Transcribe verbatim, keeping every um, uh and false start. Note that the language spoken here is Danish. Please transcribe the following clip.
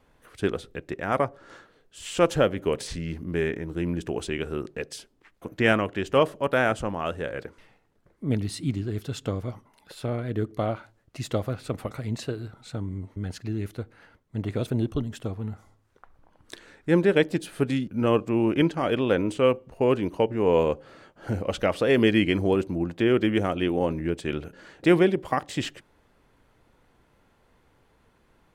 kan fortælle os, at det er der, så tør vi godt sige med en rimelig stor sikkerhed, at det er nok det stof, og der er så meget her af det. Men hvis I leder efter stoffer, så er det jo ikke bare de stoffer, som folk har indtaget, som man skal lede efter, men det kan også være nedbrydningsstofferne. Jamen det er rigtigt, fordi når du indtager et eller andet, så prøver din krop jo at, at skaffe sig af med det igen hurtigst muligt. Det er jo det, vi har lever og nyrer til. Det er jo vældig praktisk.